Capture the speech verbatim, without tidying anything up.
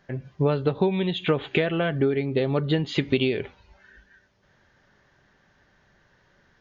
was the Home Minister of Kerala during the emergency period.